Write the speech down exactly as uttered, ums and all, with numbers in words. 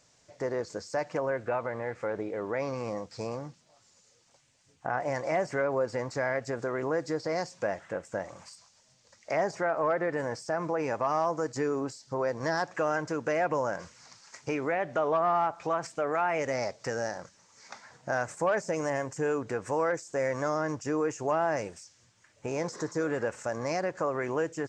as the secular governor for the Iranian king, uh, and Ezra was in charge of the religious aspect of things. Ezra ordered an assembly of all the Jews who had not gone to Babylon. He read the law plus the riot act to them, uh, forcing them to divorce their non-Jewish wives. He instituted a fanatical religious